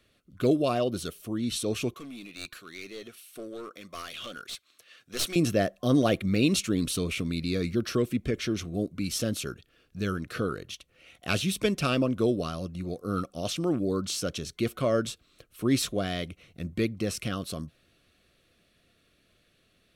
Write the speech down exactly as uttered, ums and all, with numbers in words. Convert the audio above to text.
Go Wild is a free social community created for and by hunters. This means that, unlike mainstream social media, your trophy pictures won't be censored. They're encouraged. As you spend time on Go Wild, you will earn awesome rewards such as gift cards, free swag, and big discounts on